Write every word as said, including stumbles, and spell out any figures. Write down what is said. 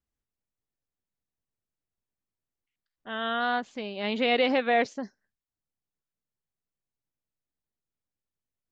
Ah, sim, a engenharia reversa.